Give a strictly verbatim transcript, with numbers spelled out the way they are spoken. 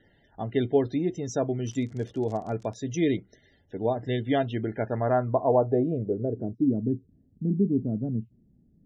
Anke l-portijiet jinsabu mill-ġdid miftuħa għal passiġġieri, filwaqt li l-vjaġġi bil-katamaran baqgħu għaddejjin bil-merkanzija biss mill-bidu ta' dan